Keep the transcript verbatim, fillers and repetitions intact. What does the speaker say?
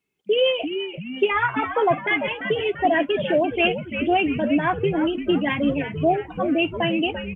कि क्या आपको लगता है कि इस तरह के शो से जो एक बदलाव की उम्मीद की जा रही है, वो हम देख पाएँगे?